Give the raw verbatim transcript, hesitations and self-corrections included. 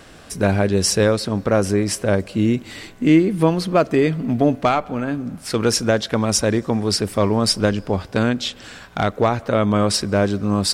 Da Rádio Excelsior, é um prazer estar aqui e vamos bater um bom papo, né, sobre a cidade de Camaçari, como você falou, uma cidade importante, a quarta maior cidade do nosso